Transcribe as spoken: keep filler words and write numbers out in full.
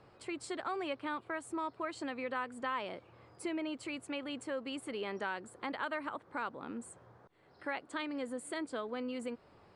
Treats should only account for a small portion of your dog's diet. Too many treats may lead to obesity in dogs and other health problems. Correct timing is essential when using